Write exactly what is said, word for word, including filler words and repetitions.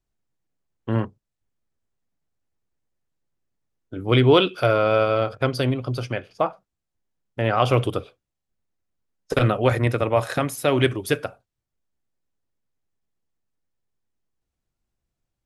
مم. الفولي بول آه خمسة يمين وخمسة شمال صح؟ يعني عشرة توتال. استنى، واحد اتنين تلاتة أربعة خمسة وليبرو ستة.